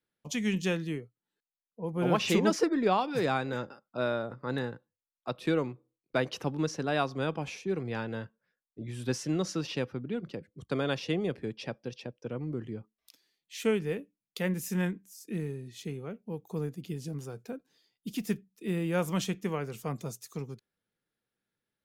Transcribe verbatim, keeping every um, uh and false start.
güncelliyor. O böyle Ama şeyi çubuk... nasıl biliyor abi yani e, hani atıyorum ben kitabı mesela yazmaya başlıyorum yani. Yüzdesini nasıl şey yapabiliyorum ki? Muhtemelen şey mi yapıyor? Chapter chapter'a mı bölüyor? Şöyle kendisinin e, şeyi var. O konuya da geleceğim zaten. İki tip e, yazma şekli vardır fantastik kurguda.